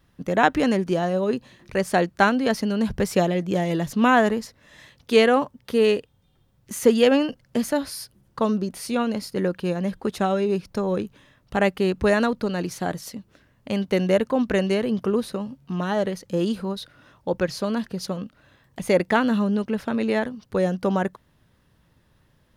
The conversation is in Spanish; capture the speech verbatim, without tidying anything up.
terapia en el día de hoy, resaltando y haciendo un especial al Día de las Madres. Quiero que se lleven esas convicciones de lo que han escuchado y visto hoy para que puedan autoanalizarse, entender, comprender incluso madres e hijos o personas que son cercanas a un núcleo familiar puedan tomar